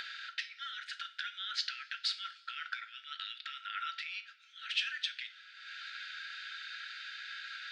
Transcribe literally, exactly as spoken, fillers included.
ધીમા અર્થતંત્રમાં સ્ટાર્ટઅપ્સમાં રોકાણ કરવામાં આવતા નાણાંથી હું આશ્ચર્યચકિત